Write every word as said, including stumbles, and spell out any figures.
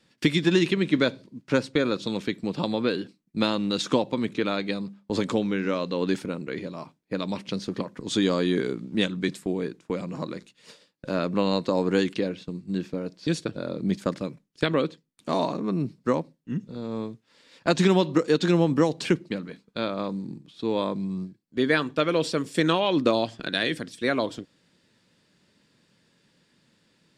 Fick inte lika mycket pressspelet som de fick mot Hammarby. Men skapar mycket lägen. Och sen kommer det röda och det förändrar ju hela, hela matchen såklart. Och så gör ju Mjällby två i, två i andra halvlek. Eh, bland annat av Röjker som nyförrätt eh, mittfälten. Ser bra ut? Ja, men bra. Mm. Uh, jag, tycker de har bra, jag tycker de har en bra trupp Mjällby. Um, så, um... Vi väntar väl oss en final då. Det är ju faktiskt fler lag som...